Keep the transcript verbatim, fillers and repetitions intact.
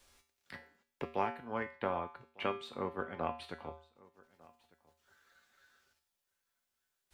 The black and white dog jumps over an obstacle.